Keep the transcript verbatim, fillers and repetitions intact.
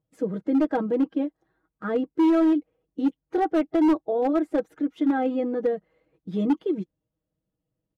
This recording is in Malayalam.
സുഹൃത്തിന്റെ കമ്പനിക്ക് ഐ പി ഒയിൽ ഇത്ര പെട്ടെന്ന് ഓവർ സബ്സ്ക്രിപ്ഷൻ ആയി എന്നത് എനിക്ക്